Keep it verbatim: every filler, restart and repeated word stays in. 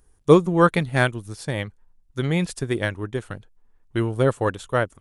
Though the work in hand was the same, the means to the end were different. We will therefore describe them.